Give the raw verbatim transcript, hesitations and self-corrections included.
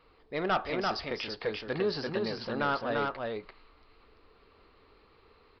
maybe not maybe not pictures, because the news is the news. They're not, they're not like